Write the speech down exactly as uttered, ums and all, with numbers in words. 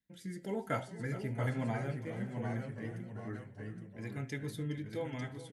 preciso colocar. Mas aqui, com a limonada, com a limonada de leite, por- mas é que eu não tenho costume de tomar